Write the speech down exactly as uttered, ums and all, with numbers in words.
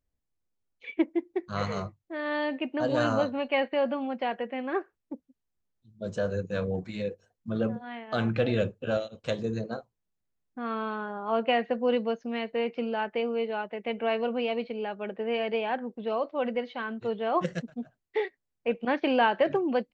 हाँ हाँ, कितने अरे फूल बस हाँ, में कैसे उधम मचाते थे ना। बचा देते हैं वो भी है। मतलब हाँ यार। अनकड़ी रख रख- खेलते थे ना। हाँ, और कैसे पूरी बस में ऐसे चिल्लाते हुए जाते थे, ड्राइवर भैया भी चिल्ला पड़ते थे, अरे यार रुक जाओ, थोड़ी देर शांत हो जाओ। इतना चिल्लाते तुम